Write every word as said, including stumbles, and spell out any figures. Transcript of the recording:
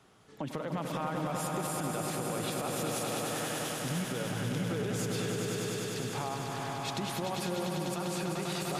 Und ich wollte euch mal fragen, was ist denn das für euch? Was ist Liebe? Liebe ist, so ein paar Stichworte, ein Satz für mich,